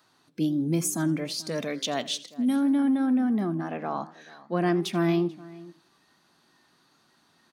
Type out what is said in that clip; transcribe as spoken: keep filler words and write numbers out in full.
being misunderstood or judged. No, no, no, no, no, not at all. What I'm trying